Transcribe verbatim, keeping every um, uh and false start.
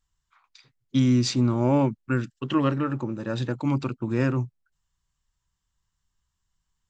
Y si no, re- otro lugar que le recomendaría sería como Tortuguero.